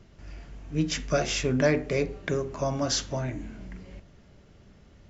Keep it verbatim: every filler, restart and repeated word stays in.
Which bus should I take to Commerce Point?